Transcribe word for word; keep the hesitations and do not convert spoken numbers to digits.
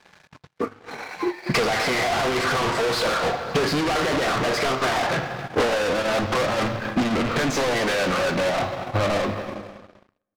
Because I can't, I, we've come full circle. Just you write that down. That's going to happen. Well, I'm, I'm penciling it in right now. Um,